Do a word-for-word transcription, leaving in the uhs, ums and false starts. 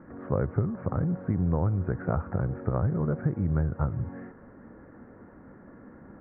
zwei fünf eins sieben neun sechs acht eins drei oder per E-Mail an